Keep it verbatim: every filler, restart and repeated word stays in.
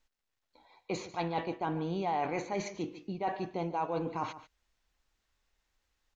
Ezpainak eta mihia erre zaizkit irakiten dagoen kafea.